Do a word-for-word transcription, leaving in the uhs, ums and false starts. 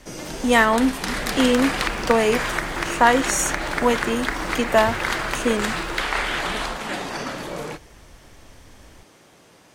Iawn, un, dweud, llais, wedi, gyda, llun.